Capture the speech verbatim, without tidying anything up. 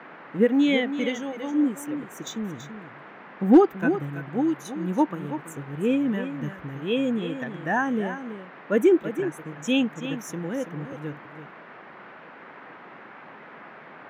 Вернее, пережевывал мыслями сочинения. Вот когда-нибудь у него появится время, вдохновение и так далее. В один прекрасный день, когда всему этому придет